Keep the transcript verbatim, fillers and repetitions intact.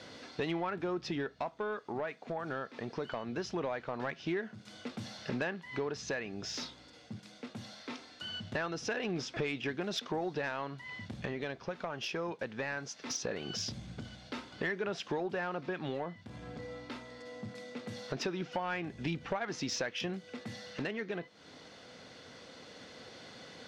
Then you want to go to your upper right corner and click on this little icon right here, and then go to settings. Now on the settings page, you're going to scroll down and you're going to click on show advanced settings. Then you're going to scroll down a bit more until you find the privacy section, and then you're going to